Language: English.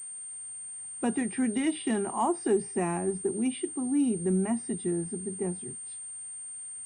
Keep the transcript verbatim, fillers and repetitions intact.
But the tradition also says that we should believe the messages of the desert.